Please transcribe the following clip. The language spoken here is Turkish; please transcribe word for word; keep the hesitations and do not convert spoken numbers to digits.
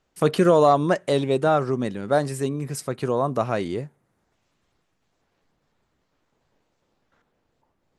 Fakir olan mı Elveda Rumeli mi? Bence zengin kız fakir olan daha iyi.